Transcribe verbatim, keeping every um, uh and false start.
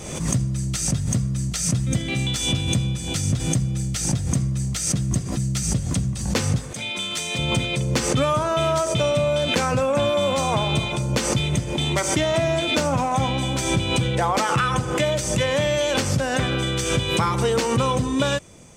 Roto el calor, me pierdo. Y ahora aunque quiera ser fácil no me